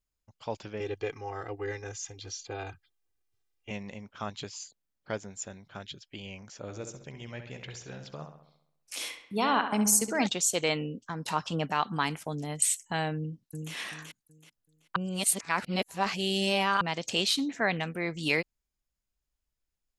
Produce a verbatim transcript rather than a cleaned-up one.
cultivate a bit more awareness and just uh, in in conscious presence and conscious being. So is that something you might be interested in as well? Yeah, I'm super interested in um, talking about mindfulness. Um, meditation for a number of years.